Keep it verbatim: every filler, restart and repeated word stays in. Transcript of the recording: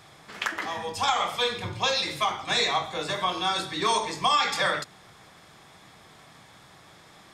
Oh, well, Tara Flynn completely fucked me up because everyone knows Bjork is my territory.